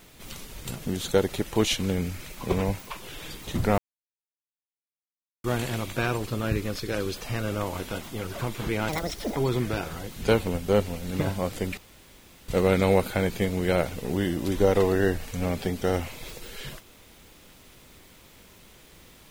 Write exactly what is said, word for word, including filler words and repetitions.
We just got to keep pushing and, you know, keep going. Run in a battle tonight against a guy who was ten and oh. I thought, you know, to come from behind, that was, it wasn't bad, right? Definitely, definitely. You know, yeah. I think everybody know what kind of team we got. We we got over here. You know, I think. Uh,